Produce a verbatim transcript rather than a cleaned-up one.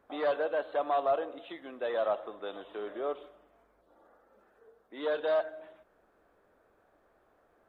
Bir yerde de semaların iki günde yaratıldığını söylüyor. Bir yerde